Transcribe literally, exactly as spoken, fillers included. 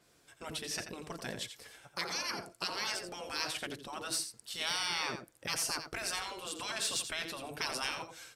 Notícia importante. Agora, a mais bombástica de todas, que é essa prisão dos dois suspeitos, um casal,